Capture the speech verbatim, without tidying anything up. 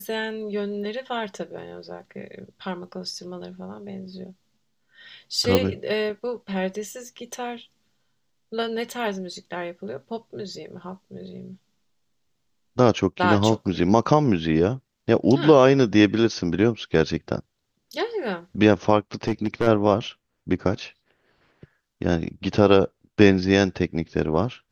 benzeyen yönleri var tabii. Yani özellikle e, parmak alıştırmaları falan benziyor. Tabii. Şey, e, bu perdesiz gitarla ne tarz müzikler yapılıyor? Pop müziği mi, halk müziği mi? Daha çok yine Daha halk çok. müziği, makam müziği ya. Ya udla Ha, aynı diyebilirsin biliyor musun gerçekten? gerçekten. Bir farklı teknikler var birkaç. Yani gitara benzeyen teknikleri var.